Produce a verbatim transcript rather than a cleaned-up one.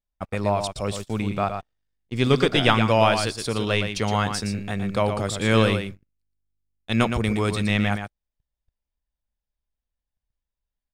their lives post-footy. But if you look at the young guys that sort of leave Giants and, and Gold Coast early, and not putting words in their mouth,